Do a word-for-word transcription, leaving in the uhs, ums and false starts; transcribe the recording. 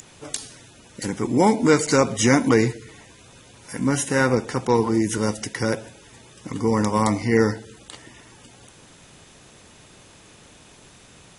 And if it won't lift up gently, I must have a couple of leads left to cut. I'm going along here.